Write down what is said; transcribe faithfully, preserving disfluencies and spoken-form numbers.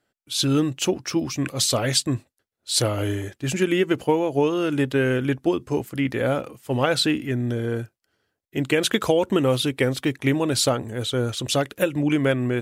siden to tusind og seksten. Så øh, det synes jeg lige, jeg vil prøve at råde lidt, øh, lidt bod på, fordi det er for mig at se en, øh, en ganske kort, men også ganske glimrende sang. Altså som sagt, alt muligt mand med